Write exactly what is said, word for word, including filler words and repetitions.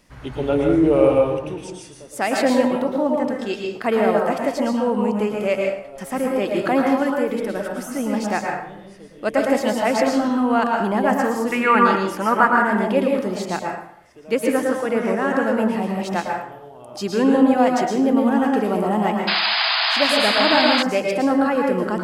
最初に男を見たとき、彼は私たちの方を向いていて、刺されて床に倒れている人が複数いました。私たちの最初の反応は、皆がそうするようにその場から逃げることでした。ですがそこでボラードが目に入りました。自分の身は自分で守らなければならない。シラスがカバーなしで下の階へと向かって